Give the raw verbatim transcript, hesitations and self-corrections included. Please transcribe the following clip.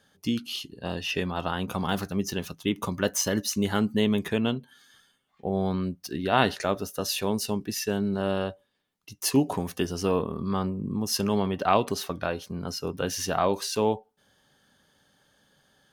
Schema reinkommen, einfach damit sie den Vertrieb komplett selbst in die Hand nehmen können. Und ja, ich glaube, dass das schon so ein bisschen äh, die Zukunft ist. Also man muss ja nur mal mit Autos vergleichen. Also da ist es ja auch so,